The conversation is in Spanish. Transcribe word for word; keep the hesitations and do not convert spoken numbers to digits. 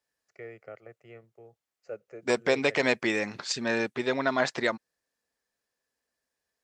Es que dedicarle tiempo. O sea, te, Depende de qué me piden. Si me piden una maestría